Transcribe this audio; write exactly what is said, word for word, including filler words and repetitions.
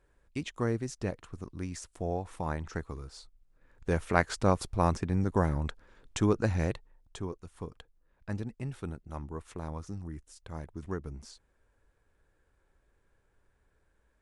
Each grave is decked with at least four fine tricolors. There are flagstaffs planted in the ground, two at the head, two at the foot, and an infinite number of flowers and wreaths tied with ribbons.